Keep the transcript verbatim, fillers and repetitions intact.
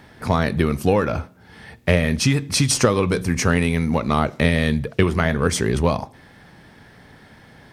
client do in Florida. And she she struggled a bit through training and whatnot, and it was my anniversary as well.